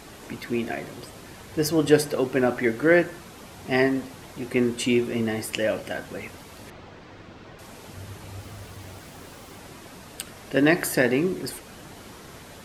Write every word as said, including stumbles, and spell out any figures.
between items. This will just open up your grid and you can achieve a nice layout that way. The next setting is